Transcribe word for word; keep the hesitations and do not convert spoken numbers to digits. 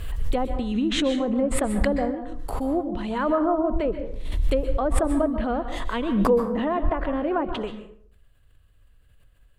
त्या T V शोमधले संकलन खूप भयावह होते. ते असंबद्ध आणि गोंधळात टाकणारे वाटले.